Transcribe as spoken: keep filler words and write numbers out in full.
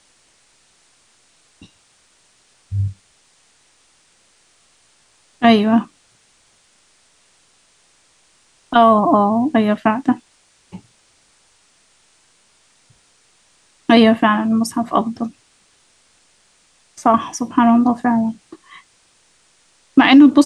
ايوه. اه اه ايوه فعلا. ايوه فعلا المصحف افضل. صح، سبحان الله فعلا. مع انه تبص